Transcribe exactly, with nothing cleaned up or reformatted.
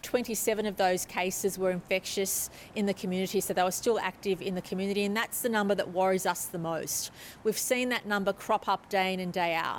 twenty-seven of those cases were infectious in the community, so they were still active in the community, and that's the number that worries us the most. We've seen that number crop up day in and day out.